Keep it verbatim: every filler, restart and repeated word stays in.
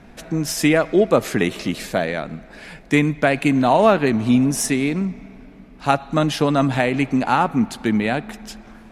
sehr oberflächlich feiern. Denn bei genauerem Hinsehen hat man schon am Heiligen Abend bemerkt,